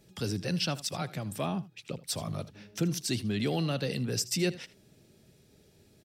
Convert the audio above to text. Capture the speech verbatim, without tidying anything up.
Präsidentschaftswahlkampf war. Ich glaube, zweihundertfünfzig Millionen hat er investiert.